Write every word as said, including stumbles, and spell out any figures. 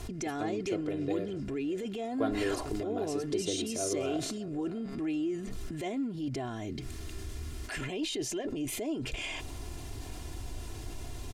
He died and wouldn't breathe again? Or did she say he wouldn't breathe, then he died? Gracious, let me think.